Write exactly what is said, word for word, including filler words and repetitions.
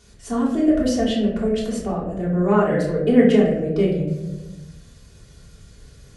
Softly the procession approached the spot where their marauders were energetically digging.